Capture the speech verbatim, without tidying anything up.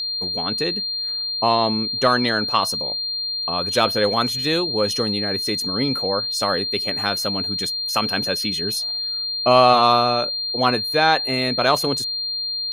wanted, um, darn near impossible. Uh, the jobs that I wanted to do was join the United States Marine Corps. Sorry, they can't have someone who just sometimes has seizures. Uh, wanted that, and but I also went to